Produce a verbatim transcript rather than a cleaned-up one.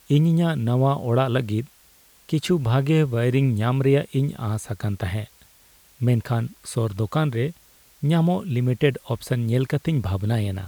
ᱤᱧ ᱤᱧᱟᱹᱜ ᱱᱟᱶᱟ ᱚᱲᱟᱜ ᱞᱟᱹᱜᱤᱫ ᱠᱤᱪᱷᱩ ᱵᱷᱟᱜᱮ ᱳᱭᱟᱨᱤᱝ ᱧᱟᱢ ᱨᱮᱭᱟᱜ ᱤᱧ ᱟᱸᱥ ᱟᱠᱟᱱ ᱛᱟᱦᱮᱸ, ᱢᱮᱱᱠᱷᱟᱱ ᱥᱳᱨ ᱫᱳᱠᱟᱱ ᱨᱮ ᱧᱟᱢᱚᱜ ᱞᱤᱢᱤᱴᱮᱰ ᱚᱯᱥᱚᱱ ᱧᱮᱞ ᱠᱟᱛᱮᱧ ᱵᱷᱟᱵᱽᱱᱟ ᱮᱱᱟ ᱾